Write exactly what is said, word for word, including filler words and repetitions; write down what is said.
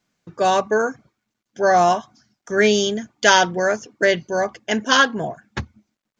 Gobber, Braw, Green, Dodworth, Redbrook and Podmore.